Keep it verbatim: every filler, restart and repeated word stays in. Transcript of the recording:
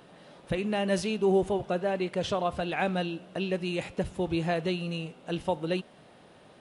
فإنا نزيده فوق ذلك شرف العمل الذي يحتف بهذين الفضلين.